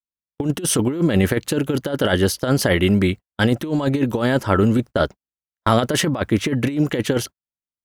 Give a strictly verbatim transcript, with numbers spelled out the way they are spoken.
पूण त्यो सगळ्यो मॅन्युफॅक्चर करतात राजस्थान सायडीनबी आनी त्यो मागीर गोंयांत हाडून विकतात. हांगा तशे बाकीचे ड्रीम कॅचर्स